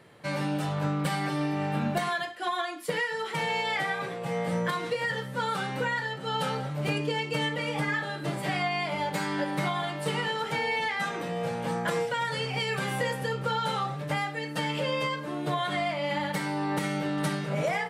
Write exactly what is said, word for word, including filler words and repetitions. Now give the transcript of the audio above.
But according to him, I'm beautiful, incredible. He can't get me out of his head. According to him, I'm funny, irresistible. Everything he ever wanted.